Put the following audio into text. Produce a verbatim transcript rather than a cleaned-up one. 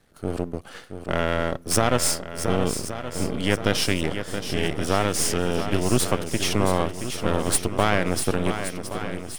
грубо. Зараз, зараз є те, що є. І зараз Білорусь фактично виступає на стороні